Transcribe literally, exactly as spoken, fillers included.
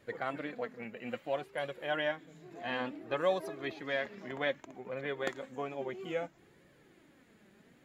the country, like in the, in the forest kind of area, and the roads which were we were when we were going over here,